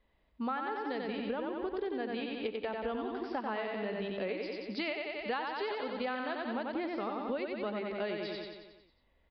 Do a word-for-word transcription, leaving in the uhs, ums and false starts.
मानस नदी ब्रह्मपुत्र नदी एकटा प्रमुख सहायक नदी अछि जे राष्ट्रीय उद्यानक मध्य सँ होइत बहैत अछि।